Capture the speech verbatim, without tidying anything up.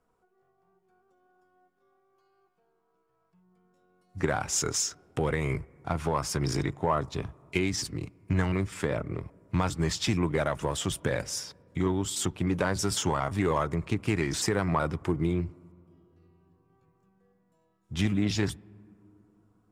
Graças, porém, à vossa misericórdia, eis-me, não no inferno, mas neste lugar a vossos pés, e ouço que me dais a suave ordem que quereis ser amado por mim. Diliges